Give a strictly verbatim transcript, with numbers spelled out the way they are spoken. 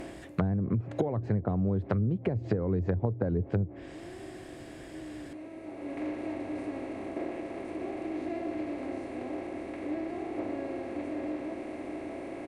Mä en kuollaksenikaan muista, mikä se oli se hotelli.